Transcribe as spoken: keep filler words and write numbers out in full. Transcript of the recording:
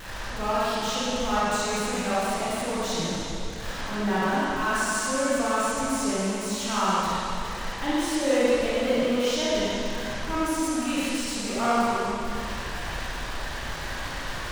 God should apply to for health and fortune. Another asks for advice concerning his child. And a third, evidently a shepherd, promises gifts to the oracle.